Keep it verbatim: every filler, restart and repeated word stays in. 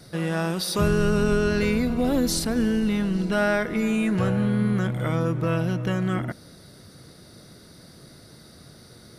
يا صل وسلم دائما أبدا